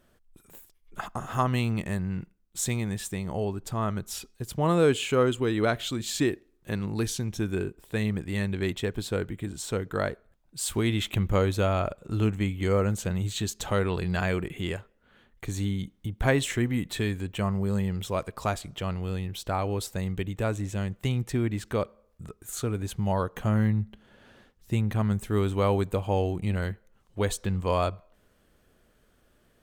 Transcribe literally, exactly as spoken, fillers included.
humming and singing this thing all the time. It's it's one of those shows where you actually sit and listen to the theme at the end of each episode because it's so great. Swedish composer Ludwig Göransson, he's just totally nailed it here because he, he pays tribute to the John Williams, like the classic John Williams Star Wars theme, but he does his own thing to it. He's got sort of this Morricone thing coming through as well with the whole, you know, Western vibe.